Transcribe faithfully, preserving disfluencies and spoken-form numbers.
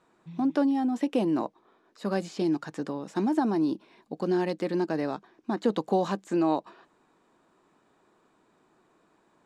本当にあの世間の障害児支援の活動さまざまに行われている中では、まあ、ちょっと後発の